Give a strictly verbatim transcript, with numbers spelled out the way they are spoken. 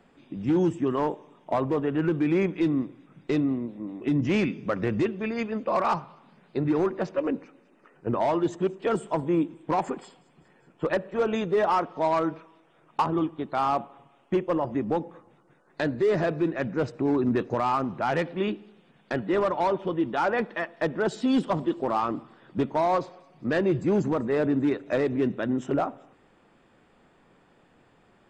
Jews, you know, although they didn't believe in, in Injil, but they did believe in Torah, in the Old Testament, and all the scriptures of the prophets. So actually they are called Ahlul Kitab, people of the book, and they have been addressed to in the Quran directly, and they were also the direct addressees of the Quran, because many Jews were there in the Arabian Peninsula.